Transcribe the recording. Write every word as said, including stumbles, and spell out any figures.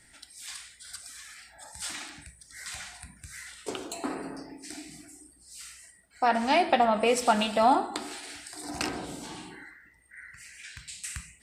பாருங்கள், இப்போ நம்ம பேஸ்ட் பண்ணிட்டோம்.